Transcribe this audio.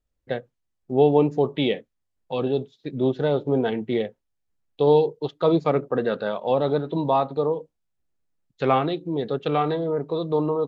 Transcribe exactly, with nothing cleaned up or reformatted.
है, वो one forty है, और जो दूसरा है उसमें नाइन्टी है। तो उसका भी फर्क पड़ जाता है। और अगर तुम बात करो चलाने में, तो चलाने में मेरे को तो दोनों में